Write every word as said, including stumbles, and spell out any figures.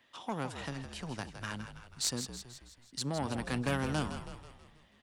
horror of having killed that man, he said, is more than I can bear alone.